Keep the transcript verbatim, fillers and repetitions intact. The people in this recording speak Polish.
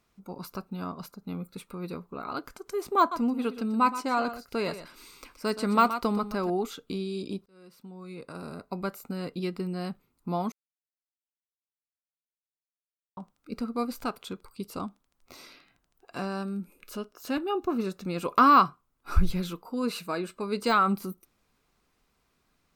bo ostatnio, ostatnio mi ktoś powiedział w ogóle, ale kto to jest Matt? Ty mówisz o tym Macie, ale kto to jest? Słuchajcie, Matt to Mateusz i, i to jest mój e, obecny, jedyny mąż. I to chyba wystarczy póki co. Um, co, co ja miałam powiedzieć o tym Jerzu? A! O Jerzu, kuźwa, już powiedziałam, co...